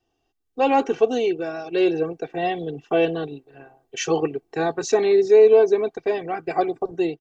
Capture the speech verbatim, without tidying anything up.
لا، الوقت الفاضي يبقى قليل زي ما انت فاهم، من فاينل آه، لشغل بتاع، بس يعني زي زي ما انت فاهم الواحد بيحاول يفضي